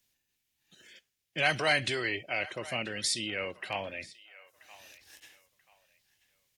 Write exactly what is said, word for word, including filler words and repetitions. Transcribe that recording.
And I'm Brian Dewey, uh, co-founder and C E O of Colony.